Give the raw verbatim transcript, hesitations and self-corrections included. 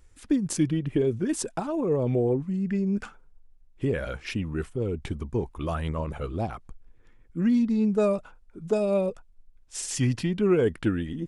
been sitting here this hour or more reading—" Here she referred to the book lying on her lap. "Reading the, the city directory."